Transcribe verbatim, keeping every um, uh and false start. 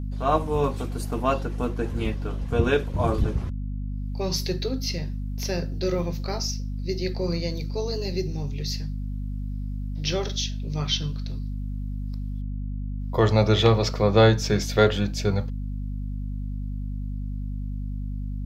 Право протестувати проти гніту. Пилип Орлик. Конституція – це дороговказ, від якого я ніколи не відмовлюся. Джордж Вашингтон. Кожна держава складається і стверджується не